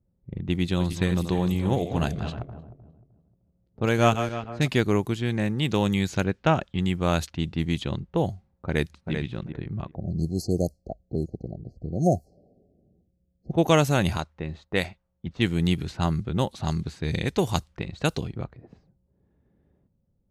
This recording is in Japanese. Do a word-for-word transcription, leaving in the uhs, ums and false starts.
ディビジョン制の導入を行いました。それがせんきゅうひゃくろくじゅうねんに導入されたユニバーシティディビジョンとカレッジディビジョンという、まあ、この二部制だったということなんですけども、そこからさらに発展して、一部、二部、三部の三部制へと発展したというわけです。